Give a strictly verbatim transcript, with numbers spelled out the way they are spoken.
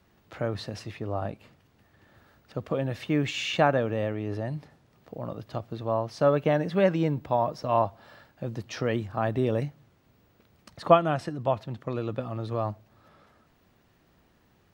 process, if you like. So putting a few shadowed areas in, put one at the top as well. So again, it's where the in parts are of the tree, ideally. It's quite nice at the bottom to put a little bit on as well.